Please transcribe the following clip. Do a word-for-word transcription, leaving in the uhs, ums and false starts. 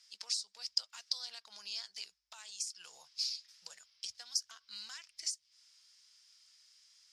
y por supuesto a toda la comunidad de País Lobo. Bueno, estamos a martes